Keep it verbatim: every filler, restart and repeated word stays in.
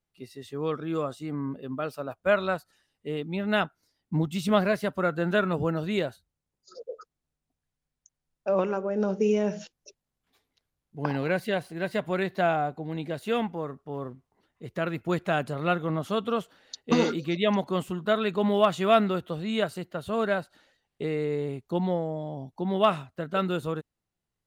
que se llevó el río allí en, en Balsa Las Perlas. Eh, Mirna, muchísimas gracias por atendernos. Buenos días. Hola, buenos días. Bueno, gracias, gracias por esta comunicación, por, por estar dispuesta a charlar con nosotros. Eh, y queríamos consultarle cómo va llevando estos días, estas horas, eh, cómo, cómo va tratando de sobre